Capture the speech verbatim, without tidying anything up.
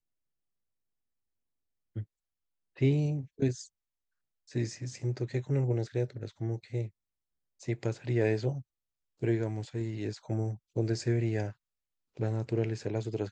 Sí, pues sí, sí, siento que con algunas criaturas como que sí pasaría eso, pero digamos ahí es como donde se vería la naturaleza de las otras